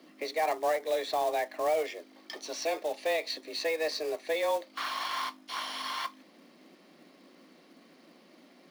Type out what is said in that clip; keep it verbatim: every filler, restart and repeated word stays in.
he's got to break loose all that corrosion. It's a simple fix. If you see this in the field,